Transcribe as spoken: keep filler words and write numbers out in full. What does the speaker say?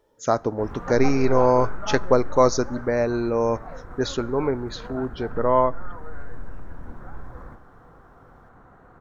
Stato molto carino, c'è qualcosa di bello, adesso il nome mi sfugge, però